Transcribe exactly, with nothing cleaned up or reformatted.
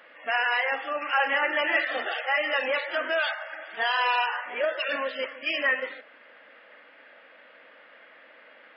فيصوم لأن لم يستطع، فإن لم يستطع فيطعم ستين مسكينا.